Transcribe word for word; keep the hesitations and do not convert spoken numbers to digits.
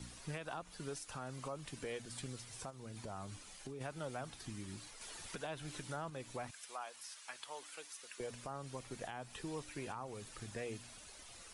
We had up to this time gone to bed as soon as the sun went down. We had no lamp to use, but as we could now make wax lights, I told Fritz that we had found what would add two or three hours per day